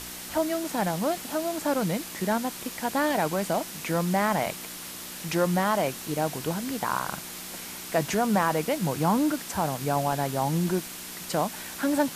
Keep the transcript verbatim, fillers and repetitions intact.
형용사랑은 형용사로는 드라마틱하다라고 해서 dramatic, dramatic이라고도 합니다. 그러니까 dramatic은 뭐 연극처럼 영화나 연극, 그쵸? 항상